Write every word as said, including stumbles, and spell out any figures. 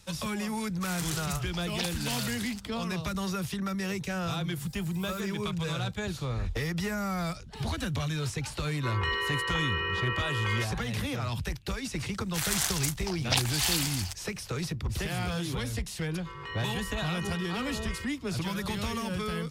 Hollywood, man. Foutez de ma gueule. Américain, on n'est pas dans un film américain. Ah, mais foutez-vous de ma gueule, mais pas pendant l'appel, quoi. Eh bien, pourquoi t'as parlé de sextoy, là? Sextoy, je sais pas, j'ai dit. Je sais pas écrire, alors Tectoy s'écrit comme dans Toy Story, T O I. Non, mais je sais, oui. Sextoy, c'est pas. C'est un jouet sexuel. Bah, bon, je sais. Non, mais je t'explique, parce que. Tout le monde est content, là, un peu.